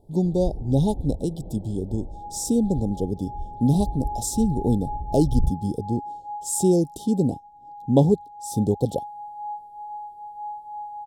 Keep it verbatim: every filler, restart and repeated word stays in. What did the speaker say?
ꯒꯨꯝꯕ ꯅꯍꯥꯛꯅ ꯑꯩꯒꯤ ꯇꯤꯚꯤ ꯑꯗꯨ ꯁꯦꯝꯕ ꯉꯝꯗ꯭ꯔꯕꯗꯤ ꯅꯍꯥꯛꯅ ꯑꯁꯦꯡꯕ ꯑꯣꯏꯅ ꯑꯩꯒꯤ ꯇꯤꯚꯤ ꯑꯗꯨ ꯁꯦꯜ ꯊꯤꯗꯅ ꯃꯍꯨꯠ ꯁꯤꯟꯗꯣꯛꯀꯗ꯭ꯔꯥ?